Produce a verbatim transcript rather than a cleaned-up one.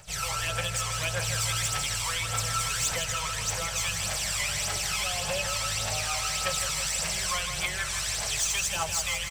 Outstanding.